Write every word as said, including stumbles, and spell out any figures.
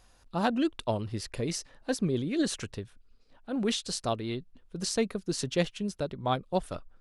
I had looked on his case as merely illustrative, and wished to study it for the sake of the suggestions that it might offer.